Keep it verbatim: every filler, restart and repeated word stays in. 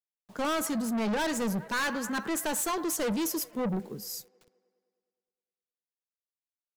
alcance dos melhores resultados na prestação dos serviços públicos.